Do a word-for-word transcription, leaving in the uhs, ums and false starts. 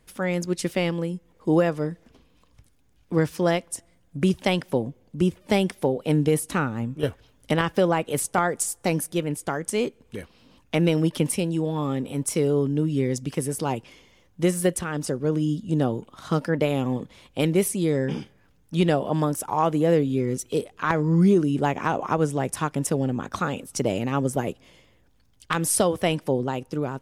friends, with your family, whoever. Reflect. Be thankful. Be thankful in this time. Yeah. And I feel like it starts, Thanksgiving starts it. Yeah. And then we continue on until New Year's, because it's like, this is the time to really, you know, hunker down. And this year, you know, amongst all the other years, it, I really, like, I, I was like talking to one of my clients today, and I was like, I'm so thankful, like, throughout